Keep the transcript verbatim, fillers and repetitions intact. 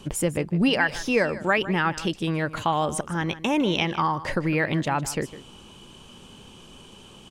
Pacific. We are here right now taking your calls on any and all career and job search